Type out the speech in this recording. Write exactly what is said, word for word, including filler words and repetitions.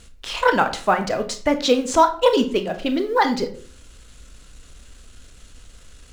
cannot find out that Jane saw anything of him in London.